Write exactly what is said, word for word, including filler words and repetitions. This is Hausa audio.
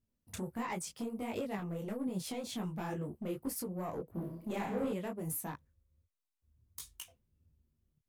toka a cikin da'ira mai launin shanshan balo mai kusurwa uku ya ɓoye rabinsa.